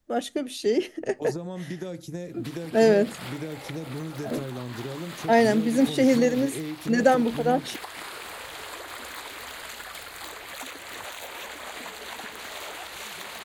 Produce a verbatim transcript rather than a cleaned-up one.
başka bir şey. O zaman bir dahakine bir dahakine Evet. bir dahakine bunu detaylandıralım. Çok Aynen, güzel bir bizim konuşma oldu. şehirlerimiz Eğitime neden bu kadar toplumun